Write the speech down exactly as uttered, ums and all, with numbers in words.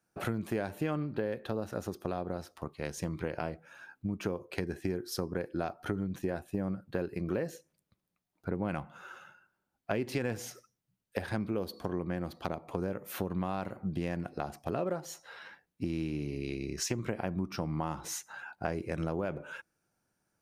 pronunciación de todas esas palabras, porque siempre hay mucho que decir sobre la pronunciación del inglés. Pero bueno, ahí tienes ejemplos por lo menos para poder formar bien las palabras, y siempre hay mucho más ahí en la web.